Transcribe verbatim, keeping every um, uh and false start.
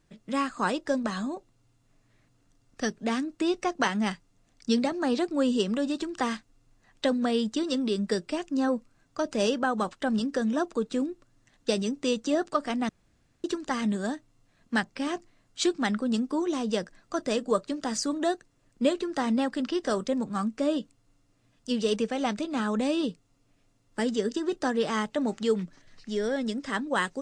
ra khỏi cơn bão. Thật đáng tiếc các bạn à, những đám mây rất nguy hiểm đối với chúng ta. Trong mây chứa những điện cực khác nhau, có thể bao bọc trong những cơn lốc của chúng, và những tia chớp có khả năng với chúng ta nữa. Mặt khác, sức mạnh của những cú lai vật có thể quật chúng ta xuống đất nếu chúng ta neo khinh khí cầu trên một ngọn cây. Như vậy thì phải làm thế nào đây? Phải giữ chiếc Victoria trong một vùng giữa những thảm họa của